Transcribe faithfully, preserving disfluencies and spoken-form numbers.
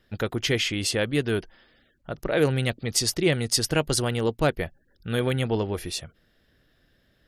как учащиеся обедают, отправил меня к медсестре, а медсестра позвонила папе, но его не было в офисе.